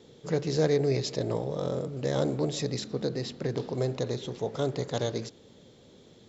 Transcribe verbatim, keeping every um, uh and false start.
Democratizare nu este nouă. De ani buni se discută despre documentele sufocante care ar exista